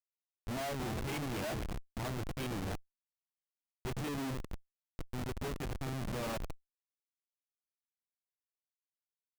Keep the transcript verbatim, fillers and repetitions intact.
Mauritania, Mauritania, is in, in the book of the